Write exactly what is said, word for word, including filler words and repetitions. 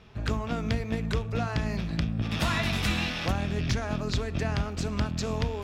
Gonna make me go blind. White heat. White it travels way down to my toes.